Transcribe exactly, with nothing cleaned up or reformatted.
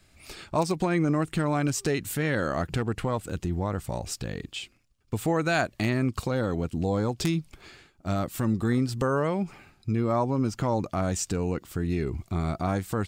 Also playing the North Carolina State Fair, October twelfth at the Waterfall Stage. Before that, Ann Claire with Loyalty uh, from Greensboro. New album is called I Still Look For You. Uh, I first